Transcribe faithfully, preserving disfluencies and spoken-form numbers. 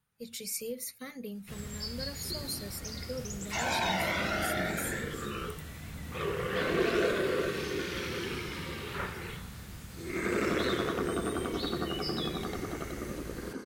It receives funding from a number of sources, including donations from listeners.